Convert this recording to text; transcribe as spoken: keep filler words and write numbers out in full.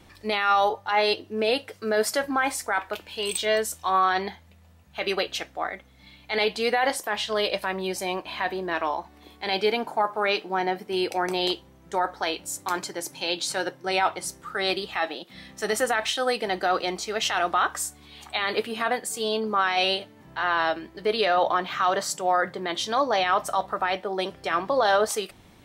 Now, I make most of my scrapbook pages on heavyweight chipboard, and I do that especially if I'm using heavy metal. And I did incorporate one of the ornate door plates onto this page, so the layout is pretty heavy. So this is actually going to go into a shadow box. And if you haven't seen my um, video on how to store dimensional layouts, I'll provide the link down below so you can